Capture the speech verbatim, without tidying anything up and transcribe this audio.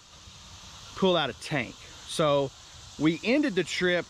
pull out a tank. So we ended the trip